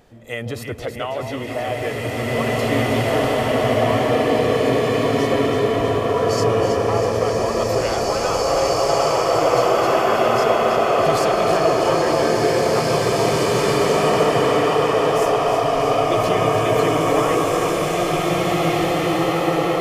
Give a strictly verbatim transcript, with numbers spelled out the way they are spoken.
And just the technology we had that we wanted